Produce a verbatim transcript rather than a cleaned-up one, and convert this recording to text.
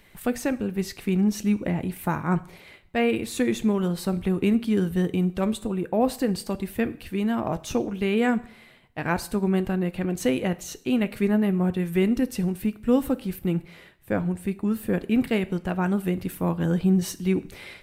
For eksempel hvis kvindens liv er i fare. Bag søgsmålet, som blev indgivet ved en domstol i Austin, står de fem kvinder og to læger. Af retsdokumenterne kan man se, at en af kvinderne måtte vente, til hun fik blodforgiftning, før hun fik udført indgrebet, der var nødvendigt for at redde hendes liv.